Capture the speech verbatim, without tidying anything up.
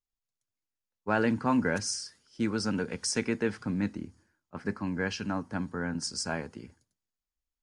While in Congress, he was on the executive committee of the Congressional Temperance Society.